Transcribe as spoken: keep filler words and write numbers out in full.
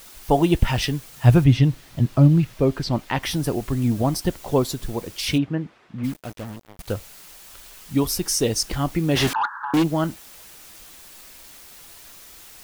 Follow your passion, have a vision, and only focus on actions that will bring you one step closer to what achievement you are going after. Your success can't be measured by anyone